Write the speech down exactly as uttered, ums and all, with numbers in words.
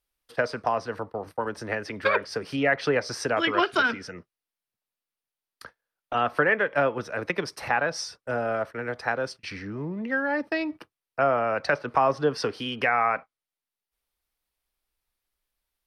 tested positive for performance-enhancing drugs, so he actually has to sit out like, the rest of the a... season. Uh, Fernando uh, was, I think it was Tatis, uh, Fernando Tatis Junior, I think, uh, tested positive, so he got